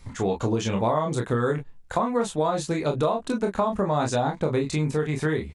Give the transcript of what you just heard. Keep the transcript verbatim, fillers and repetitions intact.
actual collision of arms occurred, Congress wisely adopted the Compromise Act of eighteen thirty-three.